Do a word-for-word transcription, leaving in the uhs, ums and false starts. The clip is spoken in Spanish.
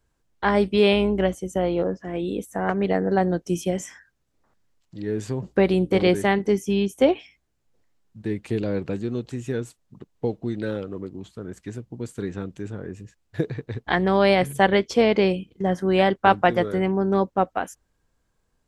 Ay, bien, gracias a Dios. Ahí estaba mirando las noticias. Y eso, Súper sobre interesantes, ¿sí viste? de que la verdad yo noticias poco y nada no me gustan, es que son como estresantes a veces. Ah, no, vea, está re chévere. La subida del Papa, ya Cuénteme a ver. tenemos nuevos papas.